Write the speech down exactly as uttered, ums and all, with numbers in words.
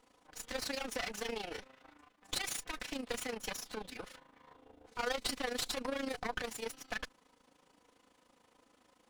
stresujące egzaminy. Czysta kwintesencja studiów. Ale czy ten szczególny okres jest tak